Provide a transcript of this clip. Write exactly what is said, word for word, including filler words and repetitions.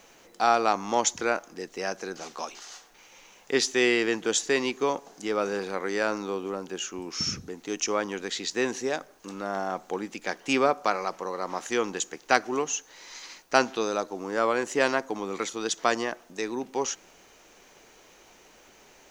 a la Mostra de Teatre d'Alcoi. Este evento escénico lleva desarrollando durante sus veintiocho años de existencia una política activa para la programación de espectáculos, tanto de la Comunidad Valenciana como del resto de España, de grupos